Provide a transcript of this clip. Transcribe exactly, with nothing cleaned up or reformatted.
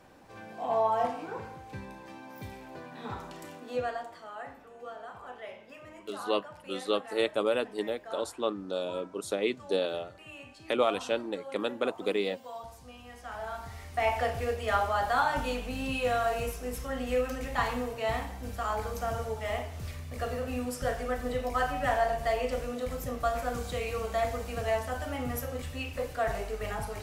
और हाँ ये वाला थर्ड ब्लू वाला और रेड, ये मैंने بالظبط بالظبط. هي كبلد هناك اصلا بورسعيد حلو علشان كمان بلد تجاريه. बॉक्स में ये सारा पैक करके दिया हुआ था. ये भी इसको लिए हुए मुझे टाइम हो गया है, साल दो साल हो गया है. मैं कभी कभी यूज़ करती हूँ बट मुझे बहुत ही प्यारा लगता है ये. जब भी मुझे कुछ सिंपल सा लुक चाहिए होता है कुर्ती वगैरह साथ तो मैं इनमें से कुछ भी पिक कर लेती हूँ बिना सोचे.